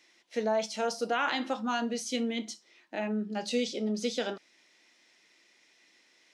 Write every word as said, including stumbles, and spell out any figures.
Vielleicht hörst du da einfach mal ein bisschen mit, ähm, natürlich in einem sicheren